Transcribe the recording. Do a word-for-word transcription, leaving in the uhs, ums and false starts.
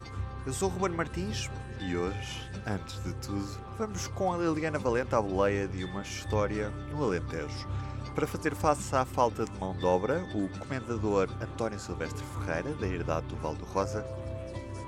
Eu sou o Ruben Martins e hoje, antes de tudo, vamos com a Liliana Valente à boleia de uma história no Alentejo. Para fazer face à falta de mão de obra, o comendador António Silvestre Ferreira, da herdade do Val do Rosa,